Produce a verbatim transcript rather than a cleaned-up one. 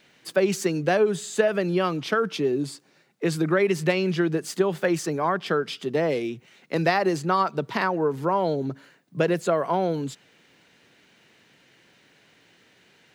facing those seven young churches is the greatest danger that's still facing our church today. And that is not the power of Rome, but it's our own.